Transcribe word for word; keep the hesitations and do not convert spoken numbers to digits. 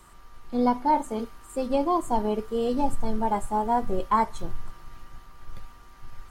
En la cárcel, se llega a saber que ella está embarazada de Ah-cheong.